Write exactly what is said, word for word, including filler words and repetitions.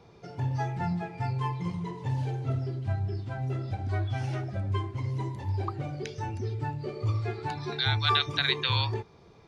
Nag-adapter ito.